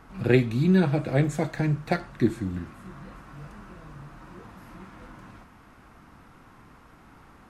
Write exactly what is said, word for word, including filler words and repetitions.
Regine hat einfach kein Taktgefühl.